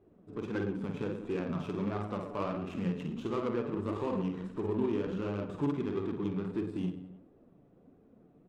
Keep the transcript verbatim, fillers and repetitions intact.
bezpośrednim w sąsiedztwie naszego miasta w spalaniu śmieci. Przewaga wiatrów zachodnich spowoduje, że skutki tego typu inwestycji